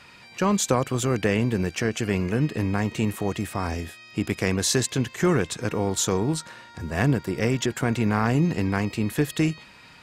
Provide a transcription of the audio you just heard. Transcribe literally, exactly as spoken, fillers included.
John Stott was ordained in the Church of England in nineteen forty-five. He became assistant curate at All Souls, and then at the age of twenty-nine in nineteen fifty,